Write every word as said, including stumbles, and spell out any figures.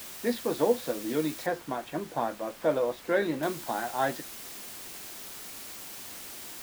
This was also the only Test match umpired by fellow Australian umpire Isaac